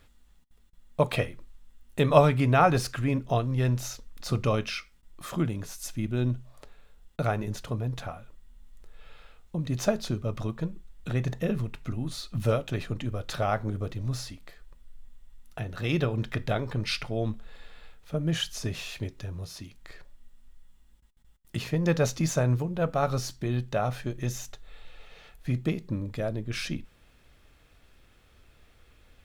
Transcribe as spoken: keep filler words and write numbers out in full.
Okay, im Original des Green Onions, zu Deutsch Frühlingszwiebeln, rein instrumental. Um die Zeit zu überbrücken, redet Elwood Blues wörtlich und übertragen über die Musik. Ein Rede- und Gedankenstrom vermischt sich mit der Musik. Ich finde, dass dies ein wunderbares Bild dafür ist, wie Beten gerne geschieht.